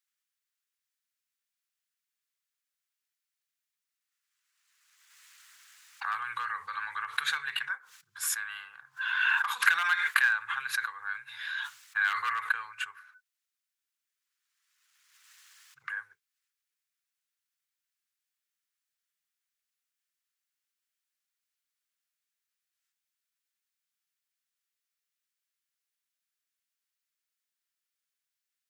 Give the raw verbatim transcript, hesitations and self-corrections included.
تعالى نجرب، انا ما جربتوش قبل كده، بس يعني اخد كلامك كمحل ثقة بقى، فاهمني؟ يعني اجرب كده ونشوف. جامد.